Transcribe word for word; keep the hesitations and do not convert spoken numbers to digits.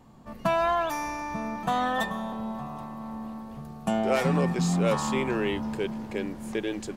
I don't know if this uh, scenery could can fit into